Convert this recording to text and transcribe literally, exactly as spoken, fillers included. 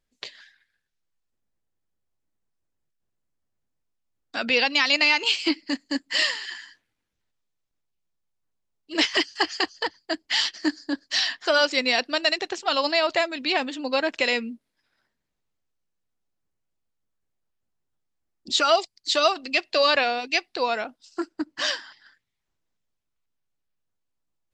بيغني علينا يعني. خلاص يعني اتمنى ان انت تسمع الاغنيه وتعمل بيها، مش مجرد كلام. شفت شفت جبت ورا جبت ورا.